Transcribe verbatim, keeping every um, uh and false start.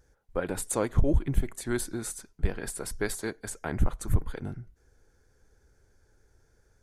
Weil das Zeug hochinfektiös ist, wäre es das Beste, es einfach zu verbrennen.